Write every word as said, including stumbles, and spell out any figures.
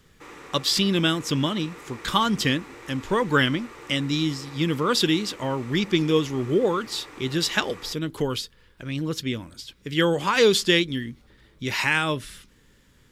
obscene amounts of money for content and programming, and these universities are reaping those rewards. It just helps. And of course, I mean, let's be honest. If you're Ohio State and you you have